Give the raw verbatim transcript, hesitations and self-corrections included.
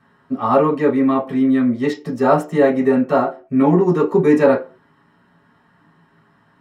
ಆರೋಗ್ಯ ವಿಮಾ ಪ್ರೀಮಿಯಂ ಎಷ್ಟ್ ಜಾಸ್ತಿ ಆಗಿದೆ ಅಂತ ನೋಡುವುದಕ್ಕೂ ಬೇಜಾರಾಗ್ತಿದೆ.